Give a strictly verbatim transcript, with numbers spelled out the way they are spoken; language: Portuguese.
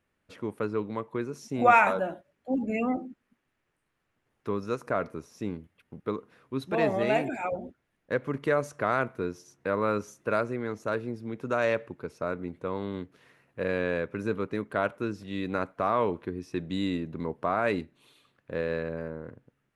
Acho que eu vou fazer alguma coisa assim, Guarda, sabe? tudinho. Todas as cartas, sim. Tipo, pelo... Os Bom, presentes. legal. É porque as cartas, elas trazem mensagens muito da época, sabe? Então, é, por exemplo, eu tenho cartas de Natal que eu recebi do meu pai.